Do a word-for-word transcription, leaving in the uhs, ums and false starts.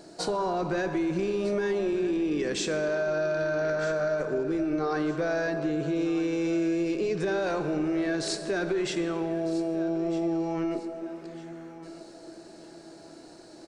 أصاب به من يشاء من عباده إذا هم يستبشرون